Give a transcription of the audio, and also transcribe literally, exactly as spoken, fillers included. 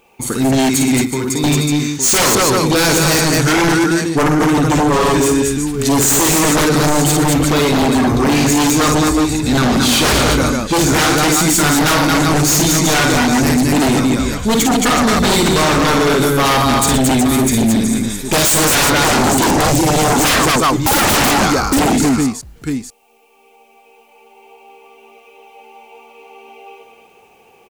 for N B A two K fourteen. So, if you guys haven't heard, what I'm going to do is just sit here right home, screenplay, and I'm going to raise these levels, and I'm going to shut up. Just as I see something out, and I'm going to see you guys on the next video, which will probably be about another five, ten, fifteen minutes. That's what I got. Peace. Peace.